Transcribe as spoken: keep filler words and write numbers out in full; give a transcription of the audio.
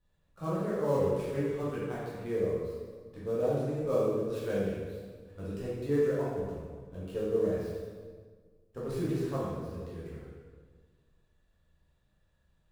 Connacher ordered three hundred active heroes to go down to the abode of the strangers and to take Deirdre up with them and kill the rest. The pursuit is coming, said Deirdre.